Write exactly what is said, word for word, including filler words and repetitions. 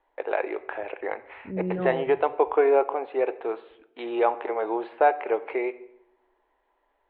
Eladio Carrión. Este año No. yo tampoco he ido a conciertos y aunque me gusta, creo que